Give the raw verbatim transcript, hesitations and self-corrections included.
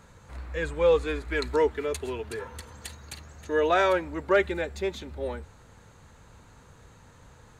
as well as it's been broken up a little bit. So we're allowing, we're breaking that tension point.